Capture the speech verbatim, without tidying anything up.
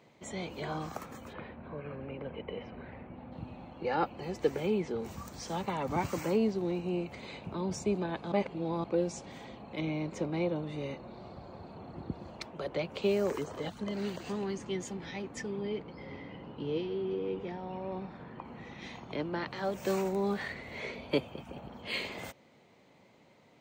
What's that, y'all? Hold on, let me look at this one. Yup, that's the basil. So I got a rock of basil in here. I don't see my black peppers and tomatoes yet. But that kale is definitely growing. It's getting some height to it. Yeah, y'all. And my outdoor.